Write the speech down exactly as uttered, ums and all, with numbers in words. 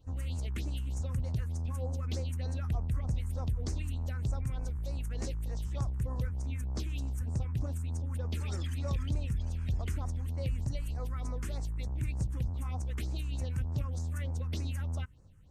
Great achieved, sold it as toll. I made a lot of profits off of weed. And someone a favour, licked the shop for a few keys. And some pussy pulled a pussy on me. A couple days later I'm arrested. Pigs took half a tea and a close friend got beat up by